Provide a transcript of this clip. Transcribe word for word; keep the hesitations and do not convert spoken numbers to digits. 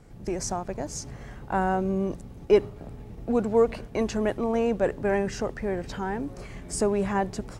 the esophagus. Um, it would work intermittently, but during a short period of time. So we had to